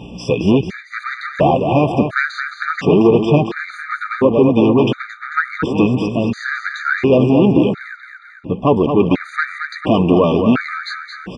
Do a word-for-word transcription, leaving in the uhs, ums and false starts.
said he. I'd have to say would accept what in the original instincts and of the Indian. The public would be come to us